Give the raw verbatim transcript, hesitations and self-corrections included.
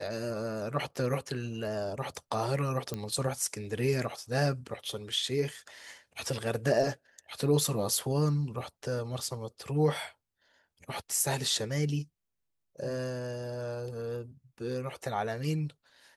آه رحت رحت ال... رحت القاهرة، رحت المنصورة، رحت اسكندرية، رحت دهب، رحت شرم الشيخ، رحت الغردقة، رحت الأقصر وأسوان، رحت مرسى مطروح، رحت الساحل الشمالي، آه ب- رحت العلمين.